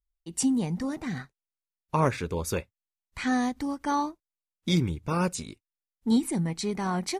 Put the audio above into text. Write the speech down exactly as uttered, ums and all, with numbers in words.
今年多大？二十多岁。他多高？一米八几。你怎么知道这